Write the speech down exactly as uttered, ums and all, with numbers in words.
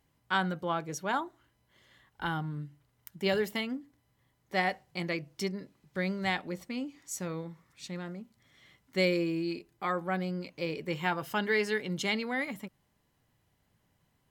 on the blog as well. Um, the other thing that, and I didn't bring that with me, so shame on me. They are running a, they have a fundraiser in January. I think